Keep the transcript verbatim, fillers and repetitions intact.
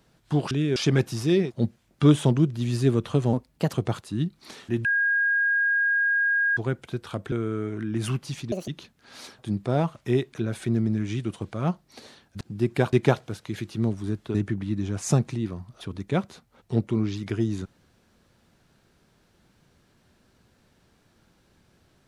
Pour les schématiser, on peut sans doute diviser votre œuvre en quatre parties. Les deux on pourrait peut-être rappeler les outils philosophiques, d'une part, et la phénoménologie, d'autre part. Descartes, Descartes parce qu'effectivement, vous, êtes, vous avez publié déjà cinq livres sur Descartes. Ontologie grise,